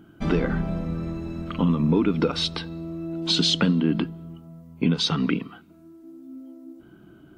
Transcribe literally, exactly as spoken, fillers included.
There, on a mote of dust, suspended in a sunbeam.